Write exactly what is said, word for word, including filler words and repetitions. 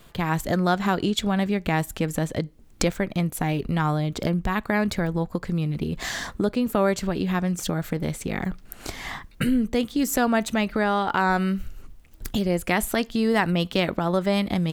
cast and love how each one of your guests gives us a different insight, knowledge, and background to our local community. Looking forward to what you have in store for this year. Thank you so much, Mike Rill. Um, it is guests like you that make it relevant and make